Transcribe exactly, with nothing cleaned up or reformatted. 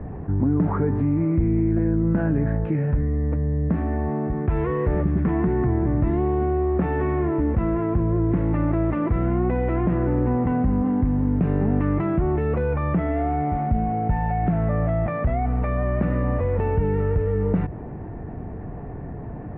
Мы уходили налегке.